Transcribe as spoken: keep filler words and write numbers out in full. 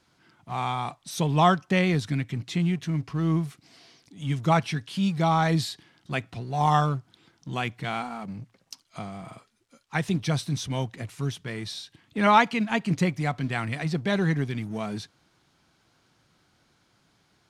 Uh, Solarte is going to continue to improve. You've got your key guys like Pilar, like um, uh, I think Justin Smoke at first base. You know, I can I can take the up and down here. He's a better hitter than he was.